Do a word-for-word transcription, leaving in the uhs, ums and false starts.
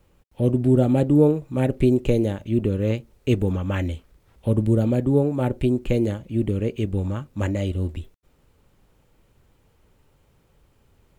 Od bura maduong' mar piny Kenya yudore e boma mane? Od bura maduong' mar piny Kenya yudore e boma ma Nairobi.